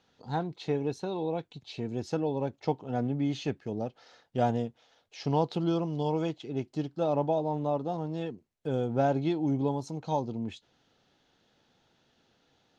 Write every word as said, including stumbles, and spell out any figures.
Hem çevresel olarak ki çevresel olarak çok önemli bir iş yapıyorlar. Yani şunu hatırlıyorum, Norveç elektrikli araba alanlardan, hani, eee, vergi uygulamasını kaldırmıştı.